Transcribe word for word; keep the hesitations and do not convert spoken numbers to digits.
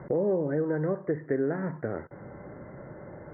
Oh, è una notte stellata!